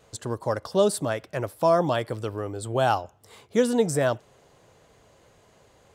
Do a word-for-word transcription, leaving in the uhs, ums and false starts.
to record a close mic and a far mic of the room as well. Here's an example.